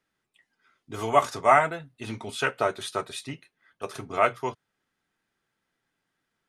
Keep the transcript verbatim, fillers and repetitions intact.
De verwachte waarde is een concept uit de statistiek dat gebruikt wordt